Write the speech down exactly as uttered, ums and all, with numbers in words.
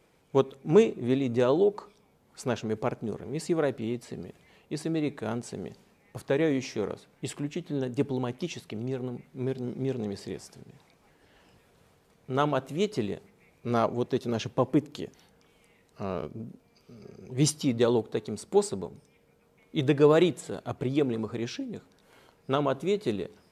Вот мы вели диалог с нашими партнерами, и с европейцами, и с американцами, повторяю еще раз, исключительно дипломатическими мирным, мир, мирными средствами. Нам ответили на вот эти наши попытки э, вести диалог таким способом и договориться о приемлемых решениях, нам ответили